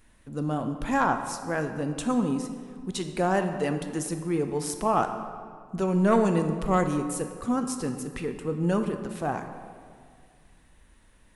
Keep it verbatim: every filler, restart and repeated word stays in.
the mountain paths rather than Tony's, which had guided them to this agreeable spot, though no one in the party except Constance appeared to have noted the fact.